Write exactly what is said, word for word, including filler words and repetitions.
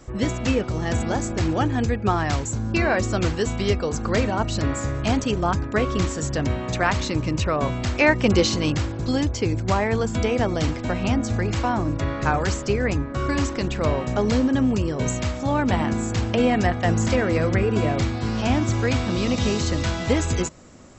This vehicle has less than one hundred miles. Here are some of this vehicle's great options: anti-lock braking system, traction control, air conditioning, Bluetooth wireless data link for hands-free phone, power steering, cruise control, aluminum wheels, floor mats, A M F M stereo radio, hands-free communication. This is